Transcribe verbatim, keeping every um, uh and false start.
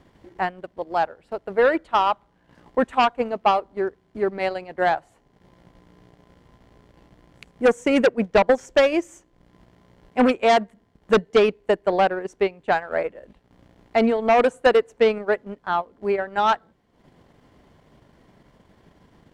end of the letter. So at the very top, we're talking about your, your mailing address. You'll see that we double space, and we add the date that the letter is being generated. And you'll notice that it's being written out. We are not